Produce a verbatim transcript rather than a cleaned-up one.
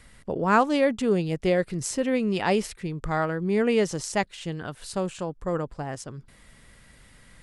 But while they are doing it, they are considering the ice cream parlor merely as a section of social protoplasm.